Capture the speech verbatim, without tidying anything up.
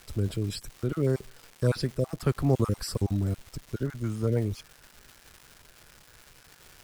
yapmaya çalıştıkları ve gerçekten de takım olarak savunma yaptıkları bir düzleme geçti.